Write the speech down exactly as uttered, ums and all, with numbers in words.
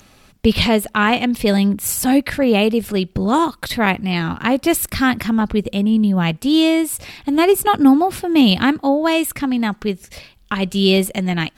because I am feeling so creatively blocked right now. I just can't come up with any new ideas, and that is not normal for me. I'm always coming up with ideas and then I